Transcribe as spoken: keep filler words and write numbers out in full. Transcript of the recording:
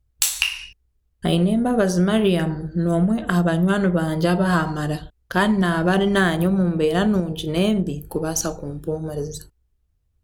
Ainembabazi Mariam n'omwe aha banywani banje abahamara kandi naaba ari nanye omu mbeera nungi n'embi kubaasa kumpumuriza.